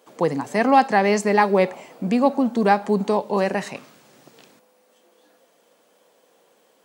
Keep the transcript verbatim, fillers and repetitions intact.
Pueden hacerlo a través de la web vigocultura punto org.